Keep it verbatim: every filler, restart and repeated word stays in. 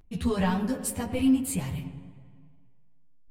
Il tuo round sta per iniziare.